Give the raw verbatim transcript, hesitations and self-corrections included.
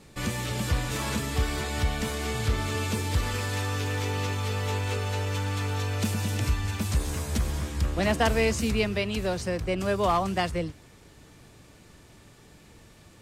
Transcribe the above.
Buenas tardes y bienvenidos de nuevo a Ondas del